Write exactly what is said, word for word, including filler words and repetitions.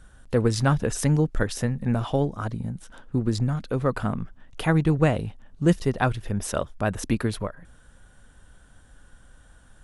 There was not a single person in the whole audience who was not overcome, carried away, lifted out of himself by the speaker's word.